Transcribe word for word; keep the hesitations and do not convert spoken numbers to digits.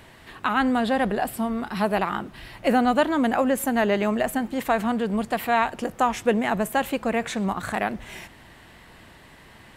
عن ما جرى بالأسهم هذا العام. إذا نظرنا من أول السنة لليوم الإس أند بي خمسمئة مرتفع ثلاثة عشر بالمئة، بس صار في كوركشن مؤخرا.